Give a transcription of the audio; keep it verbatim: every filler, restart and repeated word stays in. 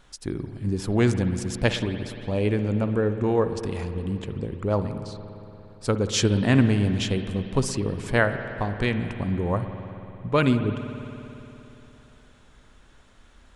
Still, and this wisdom is especially displayed in the number of doors they have in each of their dwellings, so that should an enemy in the shape of a pussy or a ferret pop in at one door, Bunny would